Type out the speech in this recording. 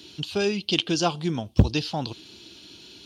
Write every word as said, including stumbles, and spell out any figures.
Une feuille quelques arguments pour défendre